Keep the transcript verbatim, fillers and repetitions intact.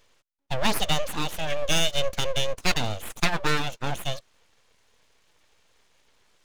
The residents also engage in tending kettles, tar bars versus